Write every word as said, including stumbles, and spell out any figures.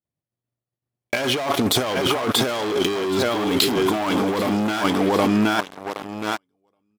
As y'all can tell, the cartel is going to keep going, and what I'm not, and what I'm not, what I'm not.